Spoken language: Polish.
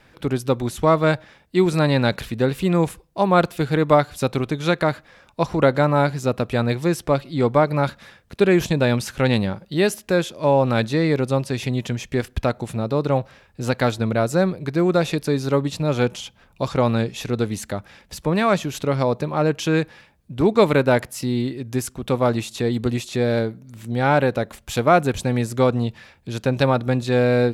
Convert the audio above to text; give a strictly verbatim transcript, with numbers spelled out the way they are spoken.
który zdobył sławę i uznanie na krwi delfinów, o martwych rybach w zatrutych rzekach, o huraganach, zatapianych wyspach i o bagnach, które już nie dają schronienia. Jest też o nadziei rodzącej się niczym śpiew ptaków nad Odrą za każdym razem, gdy uda się coś zrobić na rzecz ochrony środowiska. Wspomniałaś już trochę o tym, ale czy długo w redakcji dyskutowaliście i byliście w miarę tak w przewadze, przynajmniej zgodni, że ten temat będzie